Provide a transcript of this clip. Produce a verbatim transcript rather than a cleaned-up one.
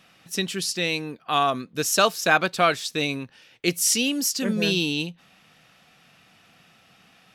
It's interesting. Um, the self-sabotage thing, it seems to mm-hmm. me